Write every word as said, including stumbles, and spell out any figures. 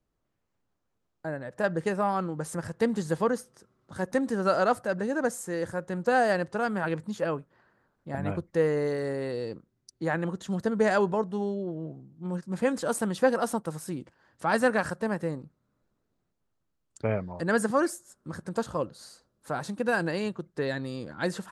انا لعبتها قبل كده طبعا، بس ما ختمتش ذا فورست. ختمت ذا رافت قبل كده، بس ختمتها يعني بطريقه ما عجبتنيش قوي. يعني تمام. كنت، يعني ما كنتش مهتم بيها قوي برضو. ما ما فهمتش اصلا، مش فاكر اصلا التفاصيل. فعايز ارجع اختمها تاني. فاهم اه. انما ذا فورست ما ختمتهاش خالص، فعشان كده انا ايه كنت يعني عايز اشوف